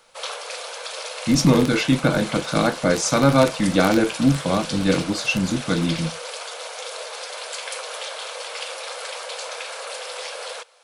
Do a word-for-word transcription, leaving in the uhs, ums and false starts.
Diesmal unterschrieb er einen Vertrag bei Salawat Jujalew Ufa in der russischen Superliga.